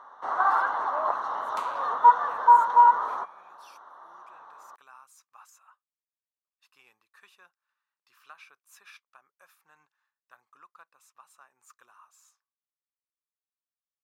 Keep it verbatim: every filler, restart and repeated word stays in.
Sprudelndes Glas Wasser. Ich gehe in die Küche, die Flasche zischt beim Öffnen, dann gluckert das Wasser ins Glas.